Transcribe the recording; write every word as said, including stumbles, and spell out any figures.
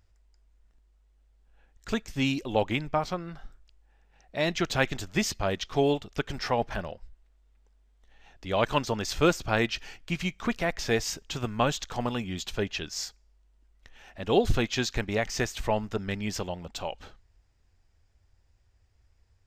Click the Login button and you're taken to this page called the Control Panel. The icons on this first page give you quick access to the most commonly used features. And all features can be accessed from the menus along the top.